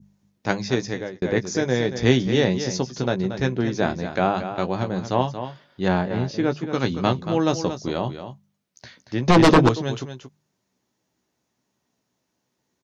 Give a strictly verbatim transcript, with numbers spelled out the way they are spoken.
당시에 제가 이제 넥슨을 제이의 엔씨소프트나 닌텐도이지 않을까라고 하면서 야, 엔씨가 주가가 이만큼 올랐었고요. 닌텐도도 보시면 주